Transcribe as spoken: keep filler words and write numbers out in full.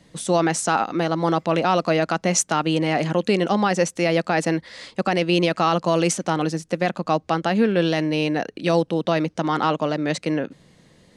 Suomessa meillä on monopoli Alko, joka testaa viinejä ihan rutiininomaisesti ja jokaisen, jokainen viini, joka Alkoon listataan, oli se sitten verkkokauppaan tai hyllylle, niin joutuu toimittamaan Alkolle myöskin